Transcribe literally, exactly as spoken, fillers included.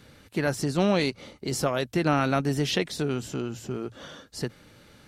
la saison et, et ça aurait été l'un, l'un des échecs, ce, ce, ce, cette